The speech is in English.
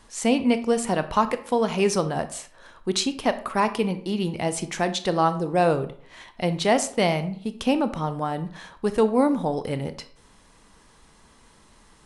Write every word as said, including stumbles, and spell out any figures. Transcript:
Saint Nicholas had a pocket full of hazelnuts, which he kept cracking and eating as he trudged along the road, and just then he came upon one with a wormhole in it.